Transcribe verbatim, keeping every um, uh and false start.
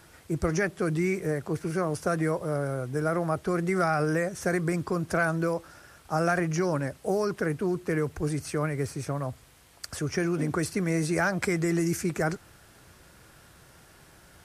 Il progetto di eh, costruzione dello stadio eh, della Roma a Tor di Valle starebbe incontrando alla Regione, oltre tutte le opposizioni che si sono succedute in questi mesi, anche delle difficoltà